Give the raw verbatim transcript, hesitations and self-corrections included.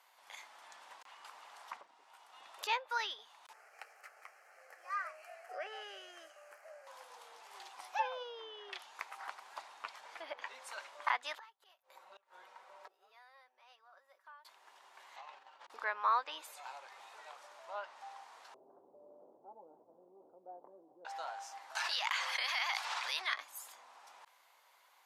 Kinsley! Yeah. Whee! Whee! How'd you like it? Yum. Hey, what was it called? Grimaldi's? But I don't know. We'll come back there and just us. Yeah. Really nice.